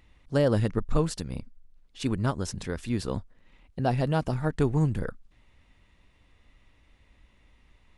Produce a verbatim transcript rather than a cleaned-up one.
Layla had proposed to me. She would not listen to refusal, and I had not the heart to wound her.